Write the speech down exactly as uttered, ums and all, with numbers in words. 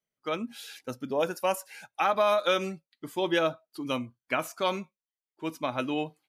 können. Das bedeutet was. Aber ähm, bevor wir zu unserem Gast kommen, kurz mal Hallo